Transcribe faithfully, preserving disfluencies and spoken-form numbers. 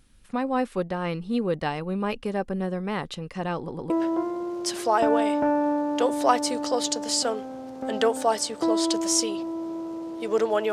If my wife would die and he would die, we might get up another match and cut out little... To fly away. Don't fly too close to the sun, and don't fly too close to the sea. You wouldn't want your